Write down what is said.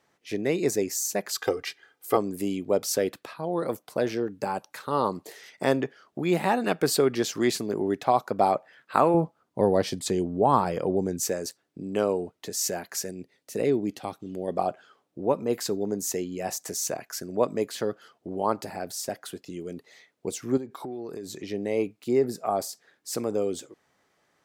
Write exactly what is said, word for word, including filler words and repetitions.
Janae is a sex coach from the website power of pleasure dot com. And we had an episode just recently where we talk about how, or I should say why, a woman says no to sex. And today we'll be talking more about what makes a woman say yes to sex and what makes her want to have sex with you. And what's really cool is Janae gives us some of those